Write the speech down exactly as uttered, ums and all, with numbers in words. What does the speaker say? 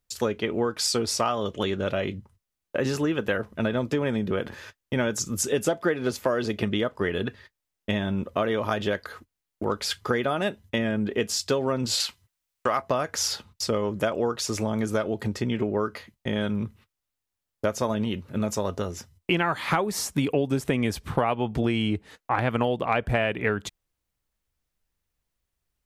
like it works so solidly that I I just leave it there and I don't do anything to it. You know, it's it's, it's upgraded as far as it can be upgraded, and Audio Hijack works great on it, and it still runs Dropbox, so that works as long as that will continue to work, and that's all I need, and that's all it does. In our house, the oldest thing is probably, I have an old iPad Air two.